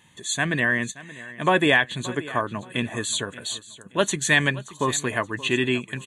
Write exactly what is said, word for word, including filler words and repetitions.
to seminarians and by the actions of the cardinal in his service. Let's examine closely how rigidity and